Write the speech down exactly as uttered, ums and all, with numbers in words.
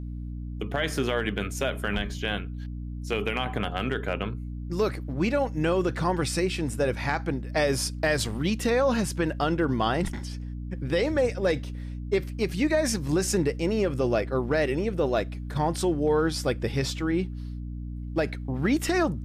The price has already been set for next gen, so they're not going to undercut them. Look, we don't know the conversations that have happened as as retail has been undermined. They may like if if you guys have listened to any of the like or read any of the like console wars, like the history, like retail